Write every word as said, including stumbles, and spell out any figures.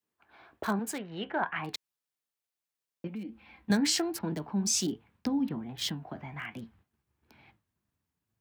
棚子一个挨着绿，能生存的空隙都有人生活在那里。